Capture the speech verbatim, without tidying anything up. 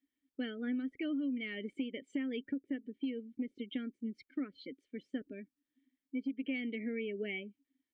Well, I must go home now to see that Sally cooks up a few of Mister Johnson's crotchets for supper. And she began to hurry away.